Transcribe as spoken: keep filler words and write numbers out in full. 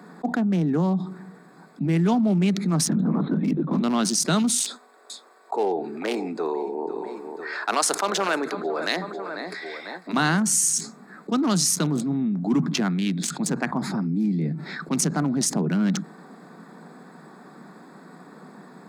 Qual que é a melhor, o melhor momento que nós temos na nossa vida? Quando nós estamos comendo. A nossa fama já não é muito boa, né? Mas quando nós estamos num grupo de amigos, quando você está com a família, quando você está num restaurante,